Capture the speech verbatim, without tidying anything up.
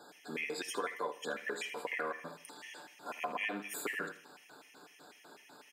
means it's correct option is firearm. Um, I'm third.